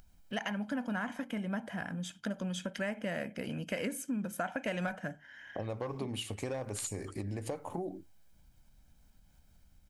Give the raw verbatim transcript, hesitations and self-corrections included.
لا انا ممكن اكون عارفه كلماتها، مش ممكن اكون مش فاكراها ك... ك... يعني كاسم، بس عارفه كلماتها. انا برضو مش فاكرها، بس اللي فاكره